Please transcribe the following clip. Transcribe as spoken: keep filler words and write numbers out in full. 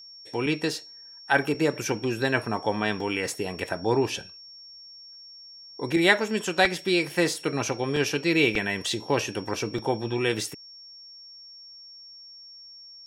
πολίτες, αρκετοί από τους οποίους δεν έχουν ακόμα εμβολιαστεί, αν και θα μπορούσαν. Ο Κυριάκος Μητσοτάκης πήγε χθες στο νοσοκομείο Σωτηρία για να εμψυχώσει το προσωπικό που δουλεύει στη